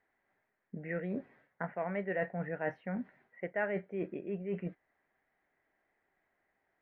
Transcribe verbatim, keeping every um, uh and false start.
Bury, informé de la conjuration, fait arrêter et exécuter